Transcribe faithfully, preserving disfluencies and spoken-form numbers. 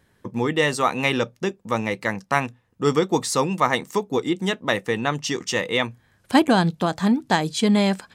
một mối đe dọa ngay lập tức và ngày càng tăng đối với cuộc sống và hạnh phúc của ít nhất bảy phẩy năm triệu trẻ em. Phái đoàn Tòa Thánh tại Geneva